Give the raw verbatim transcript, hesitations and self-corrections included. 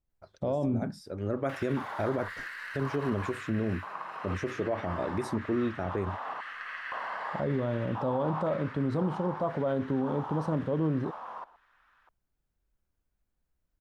اه بس بالعكس، انا الاربع ايام اربع ايام شغل ما بشوفش النوم، ما بشوفش راحه، جسمي كله تعبان. ايوه ايوه، انت هو انت انتوا نظام الشغل بتاعكم بقى، انتوا انتوا مثلا بتقعدوا